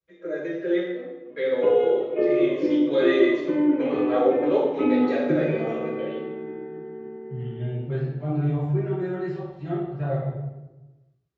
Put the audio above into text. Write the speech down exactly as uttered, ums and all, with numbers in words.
Traer el teléfono, pero sí, sí puedes tomar la GoPro y enganchártela y grabar desde ahí. Mm, pues cuando yo fui no me dieron esa opción, o sea,